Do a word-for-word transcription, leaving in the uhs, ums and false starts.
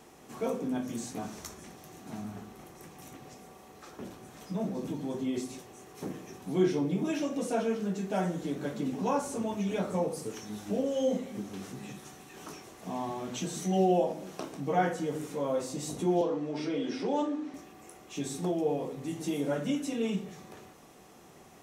В help написано, ну вот тут вот есть выжил, не выжил пассажир на Титанике, каким классом он ехал, пол, число братьев, сестер, мужей, жен, число детей, родителей,